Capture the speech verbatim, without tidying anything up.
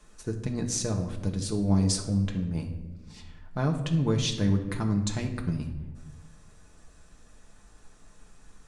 It's the thing itself that is always haunting me. I often wish they would come and take me,